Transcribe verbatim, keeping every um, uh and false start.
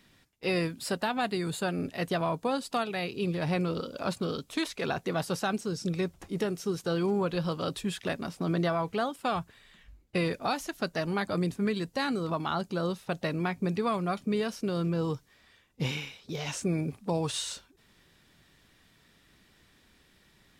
Øh, så der var det jo sådan, at jeg var jo både stolt af egentlig at have noget, også noget tysk, eller det var så samtidig sådan lidt i den tid stadig uge, og det havde været Tyskland og sådan noget, men jeg var jo glad for, øh, også for Danmark, og min familie dernede var meget glad for Danmark, men det var jo nok mere sådan noget med, øh, ja, sådan vores...